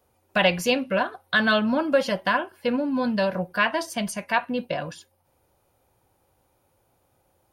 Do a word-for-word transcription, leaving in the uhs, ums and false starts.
Per exemple, en el món vegetal fem un munt de rocades sense cap ni peus.